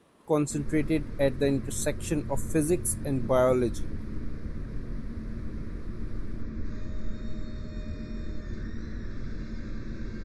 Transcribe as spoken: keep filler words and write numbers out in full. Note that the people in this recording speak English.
concentrated at the intersection of physics and biology.